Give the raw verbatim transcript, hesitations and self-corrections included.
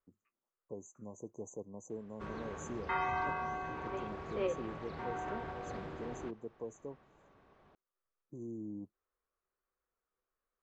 pues no sé qué hacer, no sé, no, no me decido. Porque me quiero Sí, subir de puesto, o sea, me quiero subir de puesto y